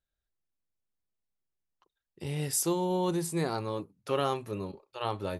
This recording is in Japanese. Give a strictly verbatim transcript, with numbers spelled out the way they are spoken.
えー、そうですね。あの、トランプの、トランプ大